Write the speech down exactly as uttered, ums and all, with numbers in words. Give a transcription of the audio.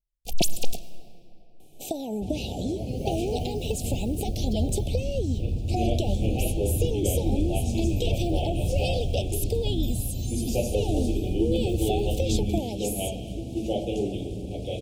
Far away, Ben and his friends are coming to play. Play games, sing songs, and give him a really big squeeze. Ben, new from Fisher Price.